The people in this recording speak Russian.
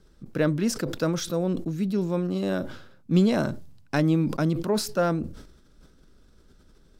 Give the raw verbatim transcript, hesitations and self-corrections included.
прям близко, потому что он увидел во мне меня, а не, а не просто